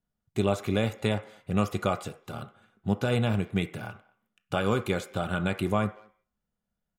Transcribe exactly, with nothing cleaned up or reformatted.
Tilaski lehteä ja nosti katsettaan, mutta ei nähnyt mitään. Tai oikeastaan hän näki vain